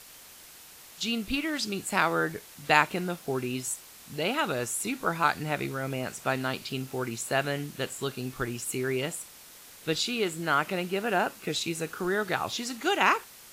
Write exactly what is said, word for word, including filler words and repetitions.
Jean Peters meets Howard back in the forties. They have a super hot and heavy romance by nineteen forty-seven that's looking pretty serious. But she is not going to give it up because she's a career gal. She's a good actress.